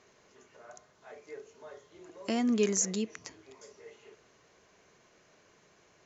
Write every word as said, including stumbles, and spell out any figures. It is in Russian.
энгельс гибдд